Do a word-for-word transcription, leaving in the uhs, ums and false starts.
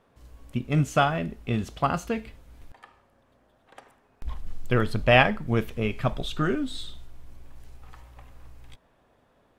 The inside is plastic. There is a bag with a couple screws.